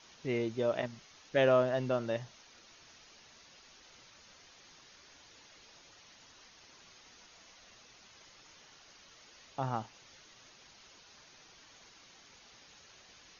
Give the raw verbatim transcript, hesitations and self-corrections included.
Sí, yo, en- pero ¿en dónde? Ajá.